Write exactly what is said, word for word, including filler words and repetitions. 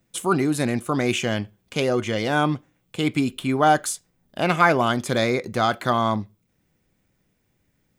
for news and information, K O J M, K P Q X, and Highline Today dot com.